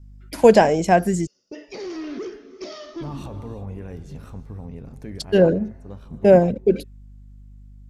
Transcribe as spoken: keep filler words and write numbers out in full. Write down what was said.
拓展一下自己。那很不容易了，已经很不容易了，对于爱人真的很不容易。对。